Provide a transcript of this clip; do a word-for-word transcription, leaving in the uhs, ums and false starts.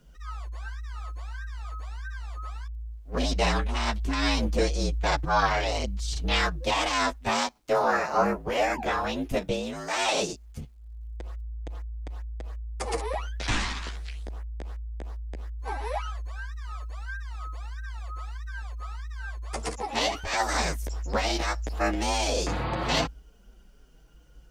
We don't have time to eat the porridge. Now get out that door or we're going to be late. Hey fellas, wait up for me. Hey.